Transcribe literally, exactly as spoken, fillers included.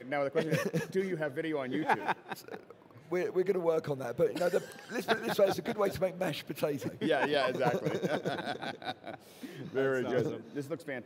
Now the question is, do you have video on YouTube? We're, we're going to work on that, but no, the, let's put it this way, it's a good way to make mashed potato. Yeah, yeah, exactly. Very That's good. Awesome. This looks fantastic.